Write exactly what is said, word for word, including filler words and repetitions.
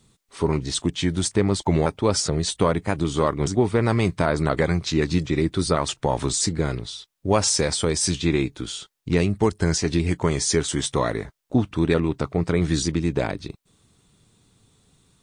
Foram discutidos temas como a atuação histórica dos órgãos governamentais na garantia de direitos aos povos ciganos, o acesso a esses direitos, e a importância de reconhecer sua história, cultura e a luta contra a invisibilidade.